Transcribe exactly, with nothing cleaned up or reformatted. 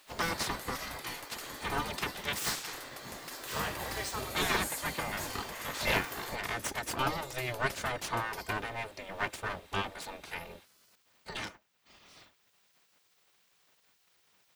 Yeah, it's, it's one of the retro tours without any of the retro bugs and pain.